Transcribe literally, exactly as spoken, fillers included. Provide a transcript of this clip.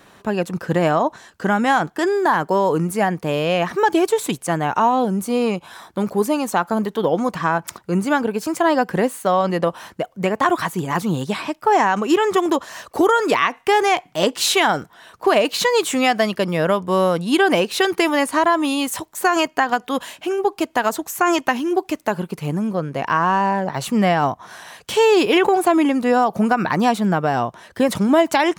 하기가 좀 그래요. 그러면 끝나고 은지한테 한마디 해줄 수 있잖아요. 아, 은지 너무 고생했어. 아까 근데 또 너무 다 은지만 그렇게 칭찬하기가 그랬어. 근데 너 내, 내가 따로 가서 나중에 얘기할 거야. 뭐 이런 정도 그런 약간의 액션. 그 액션이 중요하다니까요, 여러분. 이런 액션 때문에 사람이 속상했다가 또 행복했다가 속상했다 행복했다 그렇게 되는 건데 아, 아쉽네요. 케이 일공삼일 님도요. 공감 많이 하셨나 봐요. 그냥 정말 짧